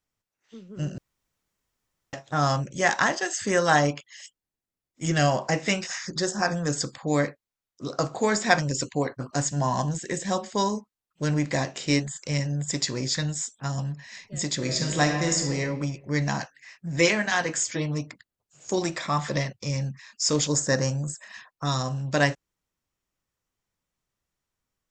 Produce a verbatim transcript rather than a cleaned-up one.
Mm-mm. Um, yeah, I just feel like, you know, I think just having the support, of course, having the support of us moms is helpful when we've got kids in situations, um, in Yeah. situations like this where we we're not, they're not extremely fully confident in social settings. Um, but I